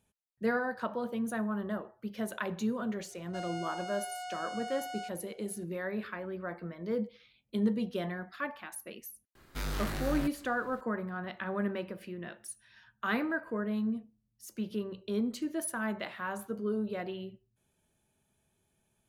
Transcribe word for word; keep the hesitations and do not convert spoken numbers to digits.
There are a couple of things I wanna note, because I do understand that a lot of us start with this because it is very highly recommended in the beginner podcast space. Before you start recording on it, I wanna make a few notes. I'm recording speaking into the side that has the Blue Yeti